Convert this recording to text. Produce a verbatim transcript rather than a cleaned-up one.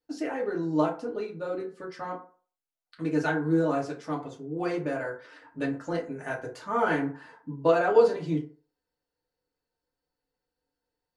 See, I reluctantly voted for Trump because I realized that Trump was way better than Clinton at the time, but I wasn't a huge